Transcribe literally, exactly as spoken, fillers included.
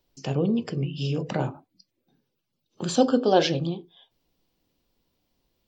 сторонниками ее права. Высокое положение